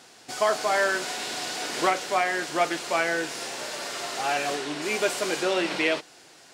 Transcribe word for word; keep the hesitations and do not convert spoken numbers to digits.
Car fires, brush fires, rubbish fires, uh, it'll leave us some ability to be able